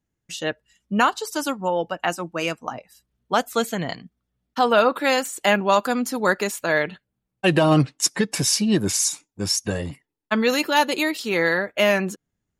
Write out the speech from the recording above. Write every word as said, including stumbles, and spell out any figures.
not just as a role, but as a way of life. Let's listen in. Hello, Chris, and welcome to Work is Third. Hi, Dawn. It's good to see you this this day. I'm really glad that you're here. And